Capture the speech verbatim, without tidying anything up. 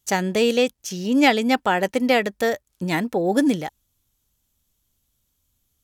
ചന്തയിലെ ചീഞ്ഞളിഞ്ഞ പഴത്തിൻറെ അടുത്ത് ഞാൻ പോകുന്നില്ല.